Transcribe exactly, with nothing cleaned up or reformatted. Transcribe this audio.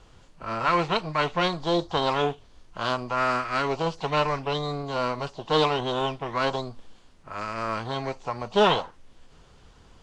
Uh, I was written by Frank J. Taylor, and uh, I was instrumental in bringing uh, Mister Taylor here and providing uh, him with some material.